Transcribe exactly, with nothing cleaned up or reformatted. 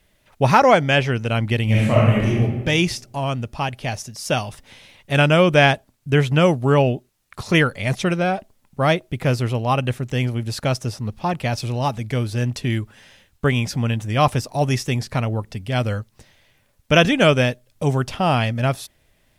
Well, how do I measure that I'm getting in front of people based on the podcast itself? And I know that there's no real clear answer to that, right? Because there's a lot of different things. We've discussed this on the podcast. There's a lot that goes into bringing someone into the office. All these things kind of work together. But I do know that over time, and I've